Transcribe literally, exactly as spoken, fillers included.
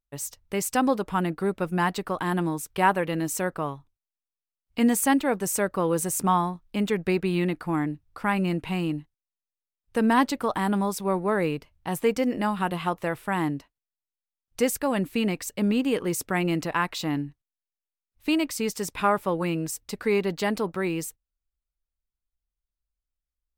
they stumbled upon a group of magical animals gathered in a circle. In the center of the circle was a small, injured baby unicorn, crying in pain. The magical animals were worried, as they didn't know how to help their friend. Disco and Phoenix immediately sprang into action. Phoenix used his powerful wings to create a gentle breeze